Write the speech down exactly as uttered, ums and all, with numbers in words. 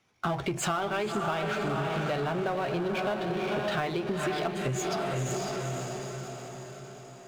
Auch die zahlreichen Weinstuben in der Landauer Innenstadt beteiligen sich am Fest.